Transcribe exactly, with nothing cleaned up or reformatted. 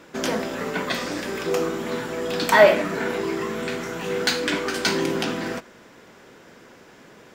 A ver.